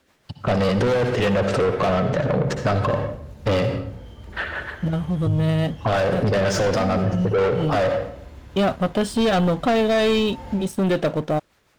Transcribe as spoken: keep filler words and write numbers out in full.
かね、どうやって連絡取ろうかなみたいな思って、なんかええなるほどね。はいみたいな相談なんですけど、うん、はい。いや私あの海外に住んでたことあ